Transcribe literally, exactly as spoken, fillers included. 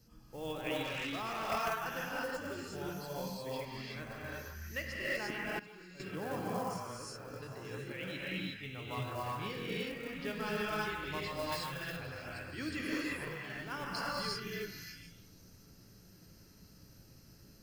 Og i Iran er det response of fishing methods. Next design adorns the day in Allah Jamal Muslims beautiful loves beauty.